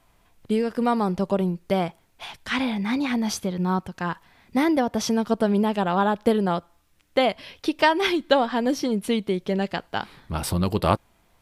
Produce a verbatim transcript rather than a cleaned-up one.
留学ママのところに行って、え、彼ら何話してるのとか、なんで私のこと見ながら笑ってるのって聞かないと話についていけなかった。まあそんなことあ